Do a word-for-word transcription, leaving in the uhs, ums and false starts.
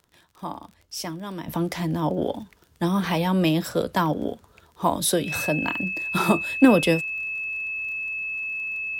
哦、想让买方看到我，然后还要媒合到我、哦、所以很难、哦、那我觉得